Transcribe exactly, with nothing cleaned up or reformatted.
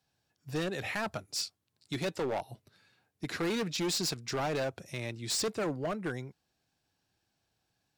Then it happens. You hit the wall. The creative juices have dried up, and you sit there wondering,